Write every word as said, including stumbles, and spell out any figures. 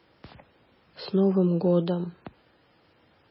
С Новым годом!